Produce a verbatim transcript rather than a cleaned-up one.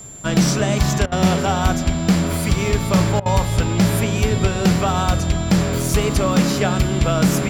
Ein schlechter Rat, viel verworfen, viel bewahrt. Seht euch an, was wir